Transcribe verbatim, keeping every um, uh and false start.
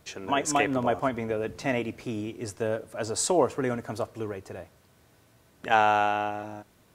My, my, no, my point being though that ten eighty p is the, as a source, really only comes off Blu-ray today. Uh,